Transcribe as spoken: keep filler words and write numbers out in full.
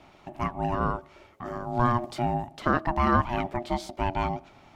that we are around to talk about and participate in